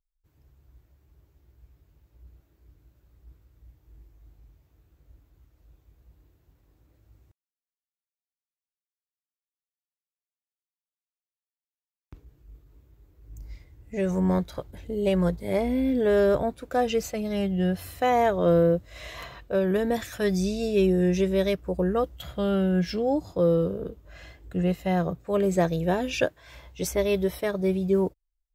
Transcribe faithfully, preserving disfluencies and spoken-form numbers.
Je vous montre les modèles. Euh, en tout cas, j'essaierai de faire euh, euh, le mercredi et euh, je verrai pour l'autre euh, jour euh, que je vais faire pour les arrivages. J'essaierai de faire des vidéos